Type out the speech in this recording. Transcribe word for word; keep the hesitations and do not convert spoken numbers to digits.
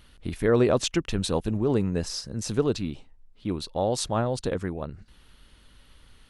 He fairly outstripped himself in willingness and civility. He was all smiles to everyone.